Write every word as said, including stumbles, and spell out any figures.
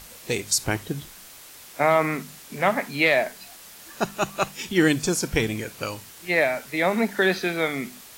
they expected? Um, not yet. You're anticipating it, though. Yeah, the only criticism